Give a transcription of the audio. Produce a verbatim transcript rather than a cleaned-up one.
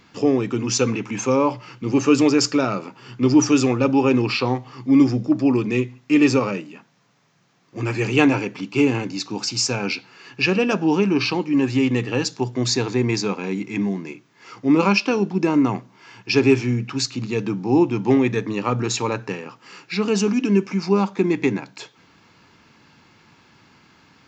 et que nous sommes les plus forts, nous vous faisons esclaves, nous vous faisons labourer nos champs, ou nous vous coupons le nez et les oreilles. » On n'avait rien à répliquer à un discours si sage. J'allais labourer le champ d'une vieille négresse pour conserver mes oreilles et mon nez. On me racheta au bout d'un an. J'avais vu tout ce qu'il y a de beau, de bon et d'admirable sur la terre. Je résolus de ne plus voir que mes pénates.